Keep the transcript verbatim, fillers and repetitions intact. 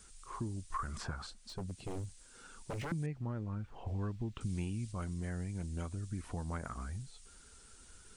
"Cruel princess," said the king, "would you make my life horrible to me by marrying another before my eyes?"